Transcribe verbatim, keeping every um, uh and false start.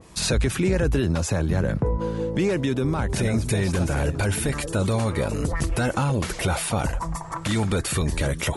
Söker flera drivna säljare. Vi erbjuder marknadens... Tänk dig den där perfekta dagen där allt klaffar. Jobbet funkar klockan.